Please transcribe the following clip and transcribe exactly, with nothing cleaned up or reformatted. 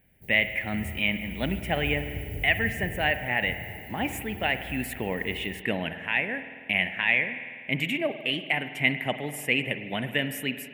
Bed comes in, and let me tell you, ever since I've had it, my sleep I Q score is just going higher and higher. And did you know eight out of ten couples say that one of them sleeps